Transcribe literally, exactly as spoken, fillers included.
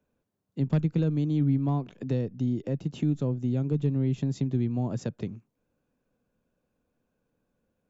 In particular, many remarked that the attitudes of the younger generation seem to be more accepting.